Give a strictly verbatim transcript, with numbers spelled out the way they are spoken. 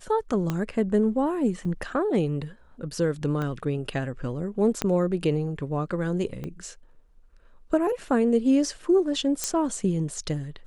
thought the lark had been wise and kind," observed the mild green caterpillar, once more beginning to walk around the eggs. "But I find that he is foolish and saucy instead.